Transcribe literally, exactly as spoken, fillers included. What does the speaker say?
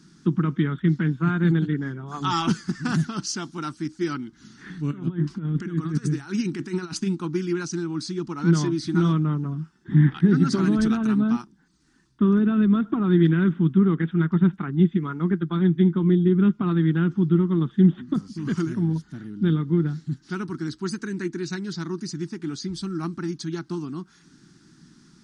tu propio, sin pensar en el dinero. Vamos. Ah, o sea, por afición. Bueno, Correcto, pero sí, ¿conoces sí, de sí. alguien que tenga las cinco mil libras en el bolsillo por haberse no, visionado? No, no, no. Ah, no nos habrán hecho la trampa. Además, todo era además para adivinar el futuro, que es una cosa extrañísima, ¿no? Que te paguen cinco mil libras para adivinar el futuro con los Simpsons. Sí, es como es de locura. Claro, porque después de treinta y tres años a Ruti se dice que los Simpsons lo han predicho ya todo, ¿no?